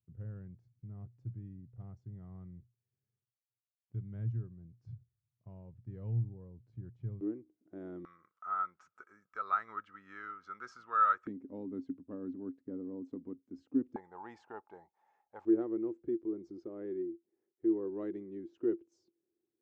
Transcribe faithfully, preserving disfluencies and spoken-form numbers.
the parent not to be passing on the measurement of the old world to your children, um, and the, the language we use. And this is where I think all the superpowers work together also, but the scripting, the re-scripting. If we have enough people in society who are writing new scripts